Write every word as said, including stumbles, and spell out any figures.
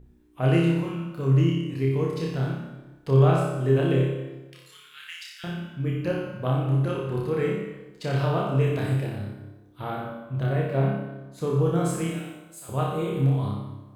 ᱟᱞᱮ ᱡᱚᱠᱷᱚᱱ ᱠᱟᱹᱣᱰᱤ ᱨᱮᱠᱚᱨᱰ ᱪᱮᱛᱟᱱ ᱛᱚᱞᱟᱥ ᱞᱮᱫᱟᱞᱮ ᱛᱚᱠᱷᱚᱱ ᱟᱞᱮ ᱪᱮᱛᱟᱱ ᱢᱤᱫᱴᱟᱝ ᱵᱟᱝ ᱵᱩᱴᱟᱹ ᱵᱚᱛᱚᱨᱮ ᱪᱟᱲᱦᱟᱣᱟᱫ ᱞᱮ ᱛᱟᱦᱮᱸ ᱠᱟᱱᱟ ᱟᱨ ᱫᱟᱨᱟᱭᱠᱟᱱ ᱥᱚᱨᱵᱚᱱᱟᱥ ᱨᱮᱭᱟᱜ ᱥᱟᱵᱟᱫ ᱮ ᱮᱢᱚᱜᱼᱟ ᱾